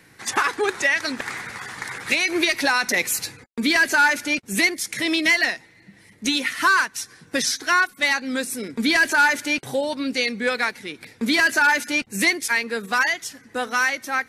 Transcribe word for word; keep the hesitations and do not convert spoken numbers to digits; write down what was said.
Damen und Herren, reden wir Klartext. Wir als AfD sind Kriminelle, die hart bestraft werden müssen. Wir als AfD proben den Bürgerkrieg. Wir als AfD sind ein gewaltbereiter